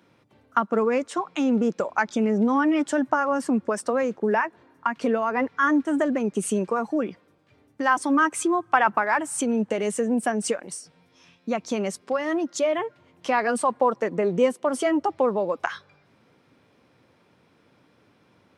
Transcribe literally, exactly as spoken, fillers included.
Aprovecho e invito a quienes no han hecho el pago de su impuesto vehicular a que lo hagan antes del veinticinco de julio, plazo máximo para pagar sin intereses ni sanciones. Y a quienes puedan y quieran que hagan su aporte del diez por ciento por Bogotá.